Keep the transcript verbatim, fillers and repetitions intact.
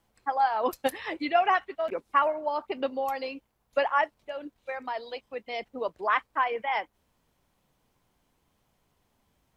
hello. You don't have to go your power walk in the morning, but I've known to wear my Liquid Knit to a black tie event.